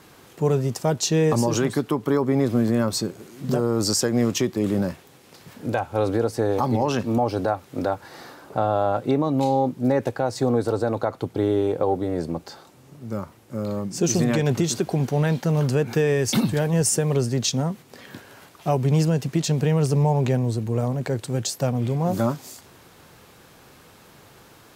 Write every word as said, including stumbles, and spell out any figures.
Поради това, че... А може ли като при албинизма, извинявам се, да, да засегне очите или не? Да, разбира се. А може? Може, да. да. А, има, но не е така силно изразено, както при албинизмът. Да. Също генетичната компонента на двете състояния е съвсем различна. Албинизма е типичен пример за моногенно заболяване, както вече стана дума. Да.